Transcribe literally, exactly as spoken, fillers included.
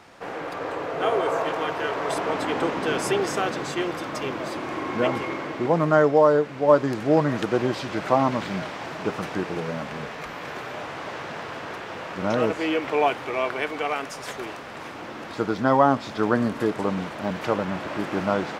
Now if you'd like a response, you talk to Senior Sergeant Shields at Thames. Thank yeah. you. We want to know why why these warnings have been issued to farmers and different people around here. You know, I'm trying to be impolite, but I haven't got answers for you. So there's no answer to ringing people and, and telling them to keep your nose